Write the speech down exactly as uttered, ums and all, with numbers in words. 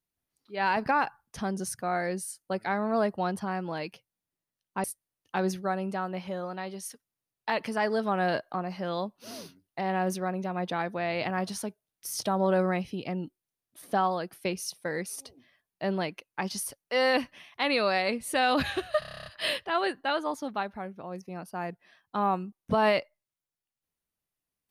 Yeah, I've got tons of scars. Like, I remember, like, one time, like, I I was running down the hill, and I just because I live on a on a hill, and I was running down my driveway, and I just, like, stumbled over my feet and fell, like, face first. And, like, I just eh. Anyway, so that was that was also a byproduct of always being outside. Um, but